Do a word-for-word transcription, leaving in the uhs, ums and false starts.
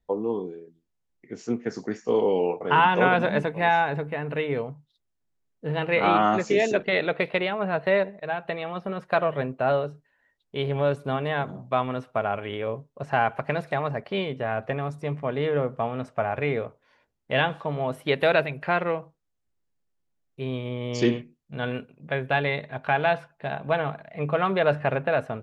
Pablo de- es el Jesucristo Ah, no, Redentor, eso, ¿no? eso Algo así. queda, eso queda en Río. Eso queda en Río. Y Ah, sí, inclusive lo sí. que, lo que queríamos hacer era, teníamos unos carros rentados y dijimos, no, nea, Ajá. vámonos para Río. O sea, ¿para qué nos quedamos aquí? Ya tenemos tiempo libre, vámonos para Río. Eran como siete horas en carro y Sí, no, pues dale, acá las, ca- bueno, en Colombia las carreteras son